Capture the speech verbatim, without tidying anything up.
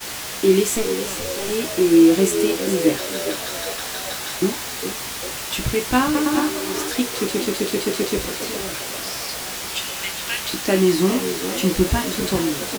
et laisser et rester ouvert. Tu prépares strict toute ta maison, tu ne peux pas tout emmener.